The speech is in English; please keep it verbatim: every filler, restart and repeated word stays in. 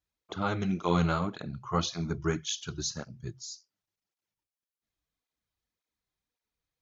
Time in going out and crossing the bridge to the sandpits.